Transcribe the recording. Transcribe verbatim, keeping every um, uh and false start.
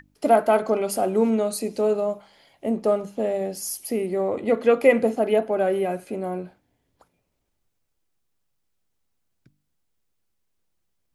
tratar con los alumnos y todo. Entonces, sí, yo, yo creo que empezaría por ahí al final.